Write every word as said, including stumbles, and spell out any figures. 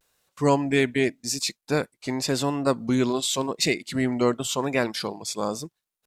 From diye bir dizi çıktı. İkinci sezonu da bu yılın sonu, şey iki bin yirmi dördün sonu gelmiş olması lazım.